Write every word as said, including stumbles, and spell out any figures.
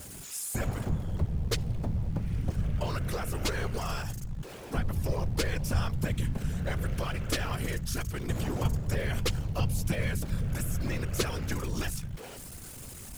Sipping on a glass of red wine right before bedtime, thinking everybody down here tripping. If you up there, upstairs, this is Nina telling you to listen.